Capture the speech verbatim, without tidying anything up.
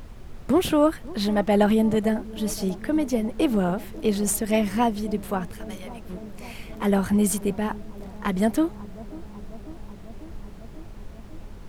Bonjour, je m'appelle Lauriane Dedin, je suis comédienne et voix off et je serais ravie de pouvoir travailler avec vous. Alors n'hésitez pas, à bientôt!